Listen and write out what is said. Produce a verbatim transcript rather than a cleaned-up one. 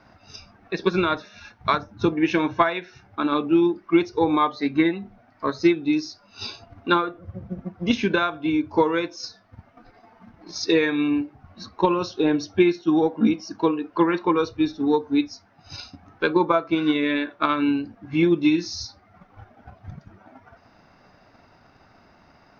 Let's put in at, at subdivision five, and I'll do create all maps again. I'll save this. Now this should have the correct um, color um, space to work with, the correct color space to work with. If I go back in here and view this,